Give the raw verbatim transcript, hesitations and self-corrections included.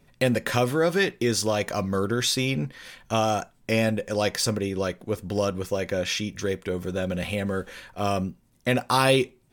and the cover of it is like a murder scene, uh, and like somebody like with blood with like a sheet draped over them and a hammer. Um, and I